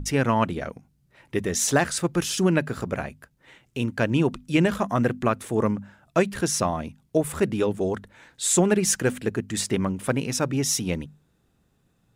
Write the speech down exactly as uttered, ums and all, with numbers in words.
C Radio. Dit is slegs vir persoonlike gebruik en kan nie op enige ander platform uitgesaai of gedeel word sonder die skriftelike toestemming van die S A B C nie.